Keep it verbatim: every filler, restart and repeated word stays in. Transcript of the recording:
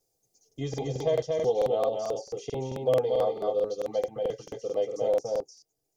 Using contextual analysis, machine learning algorithms make predictions that make sense.